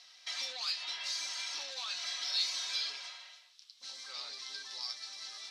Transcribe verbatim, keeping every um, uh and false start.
Go on! Go on! I need blue. Oh god, blue block.